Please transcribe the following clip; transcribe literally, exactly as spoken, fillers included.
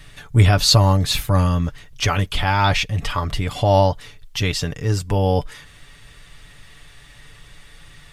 We have songs from Johnny Cash and Tom T. Hall, Jason Isbell,